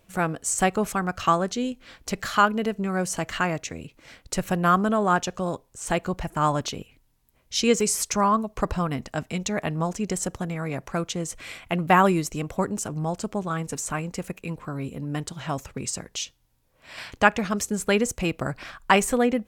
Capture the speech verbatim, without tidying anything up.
from psychopharmacology to cognitive neuropsychiatry to phenomenological psychopathology. She is a strong proponent of inter- and multidisciplinary approaches and values the importance of multiple lines of scientific inquiry in mental health research. Doctor Humpston's latest paper, Isolated